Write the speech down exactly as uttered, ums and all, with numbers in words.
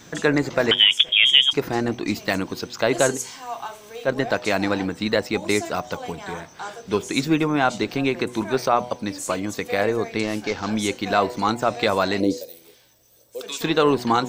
करने से पहले के फ़ैन हैं तो इस चैनल को सब्सक्राइब कर दें कर दें ताकि आने वाली मज़ीद ऐसी अपडेट्स आप तक पहुंचते रहें। दोस्तों इस वीडियो में आप देखेंगे कि तुर्गस साहब अपने सिपाहियों से कह रहे होते हैं कि हम ये किला उस्मान साहब के हवाले नहीं करेंगे, और दूसरी तरफ उस्मान